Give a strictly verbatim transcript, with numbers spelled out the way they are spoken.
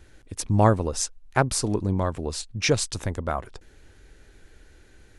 It's marvelous, absolutely marvelous, just to think about it.